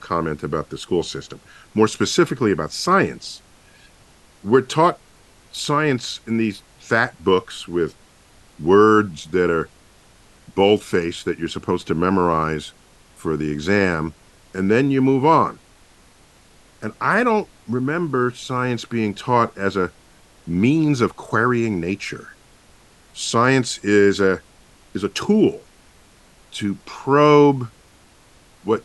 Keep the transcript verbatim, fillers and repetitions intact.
comment about the school system, more specifically about science. We're taught science in these fat books with words that are bold-faced that you're supposed to memorize for the exam, and then you move on. And I don't remember science being taught as a means of querying nature. Science is a is a tool to probe what